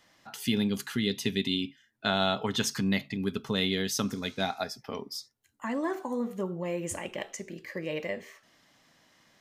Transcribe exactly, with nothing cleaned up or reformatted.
feeling of creativity uh, or just connecting with the players, something like that, I suppose. I love all of the ways I get to be creative.